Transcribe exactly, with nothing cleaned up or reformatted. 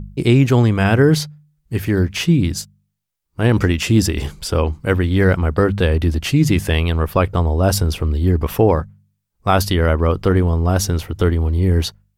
Age only matters if you're cheese. I am pretty cheesy, so every year at my birthday I do the cheesy thing and reflect on the lessons from the year before. Last year I wrote thirty-one lessons for thirty-one years.